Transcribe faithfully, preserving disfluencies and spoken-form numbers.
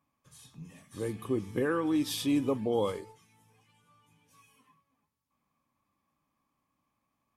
They could barely see the boy.